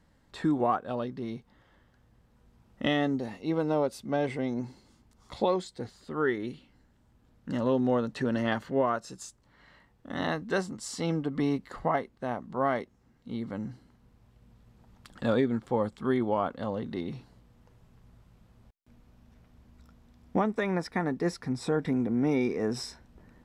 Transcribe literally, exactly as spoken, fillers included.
two watt L E D. And even though it's measuring close to three, you know, a little more than two and a half watts, it's eh, it doesn't seem to be quite that bright even. You know, even for a three watt L E D. One thing that's kind of disconcerting to me is